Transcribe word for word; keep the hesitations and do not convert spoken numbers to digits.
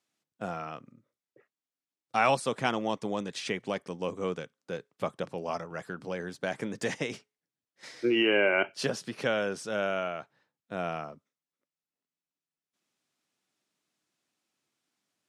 Um, I also kind of want the one that's shaped like the logo that, that fucked up a lot of record players back in the day. Yeah. Just because, uh, uh,